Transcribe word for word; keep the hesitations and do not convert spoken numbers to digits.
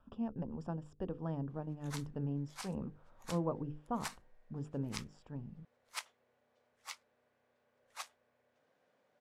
encampment was on a spit of land running out into the main stream, or what we thought was the main stream.